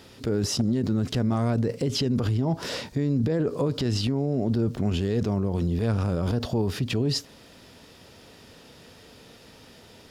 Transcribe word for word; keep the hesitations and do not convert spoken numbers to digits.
signé de notre camarade Étienne Briand. Une belle occasion de plonger dans leur univers rétro-futuriste.